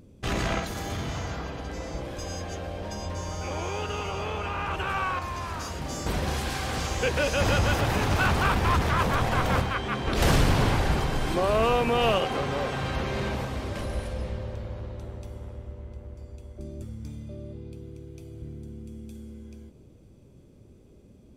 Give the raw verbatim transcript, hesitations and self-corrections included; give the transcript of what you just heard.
まあまあだな。